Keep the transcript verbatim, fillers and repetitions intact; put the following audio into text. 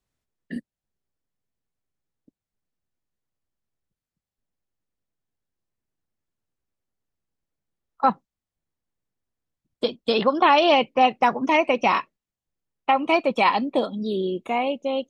Không, chị chị cũng thấy, tao tao cũng thấy tao chả tao cũng thấy tao chả ấn tượng gì cái cái